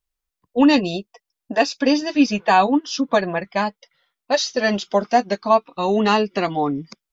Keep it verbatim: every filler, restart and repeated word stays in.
Una nit, després de visitar un supermercat, és transportat de cop a un altre món.